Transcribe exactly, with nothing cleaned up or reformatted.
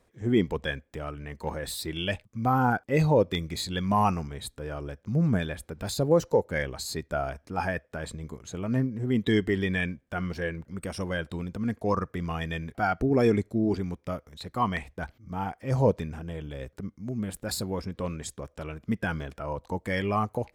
hyvin potentiaalinen kohe sille. Mä ehdotinkin sille maanomistajalle, että mun mielestä tässä voisi kokeilla sitä, että lähettäisiin niinku sellainen hyvin tyypillinen tämmöiseen, mikä soveltuu, niin tämmöinen korpimainen, pääpuulaji oli kuusi, mutta sekamehtä. Mä ehdotin hänelle, että mun mielestä tässä voisi nyt onnistua tällainen, että mitä mieltä oot, kokeillaanko?